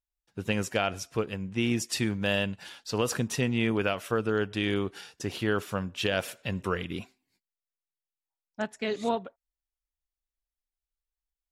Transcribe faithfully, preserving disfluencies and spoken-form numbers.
the things God has put in these two men. So let's continue without further ado to hear from Jeff and Brady. That's good. Well,